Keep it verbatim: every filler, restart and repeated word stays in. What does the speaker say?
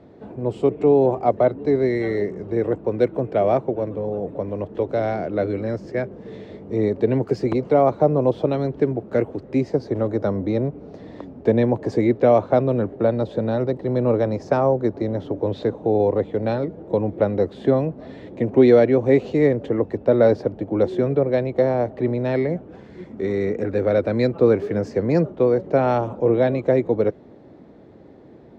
Nosotros, aparte de, de responder con trabajo cuando, cuando nos toca la violencia, eh, tenemos que seguir trabajando no solamente en buscar justicia, sino que también tenemos que seguir trabajando en el Plan Nacional de Crimen Organizado, que tiene su Consejo Regional, con un plan de acción que incluye varios ejes, entre los que está la desarticulación de orgánicas criminales, eh, el desbaratamiento del financiamiento de estas orgánicas y cooperativas.